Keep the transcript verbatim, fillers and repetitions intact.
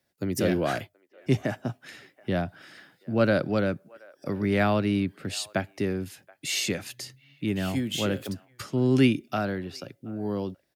Let me tell yeah. you why. Yeah. Yeah. What a, what a, a reality perspective shift, you know, Huge what shift. a complete, utter, just like world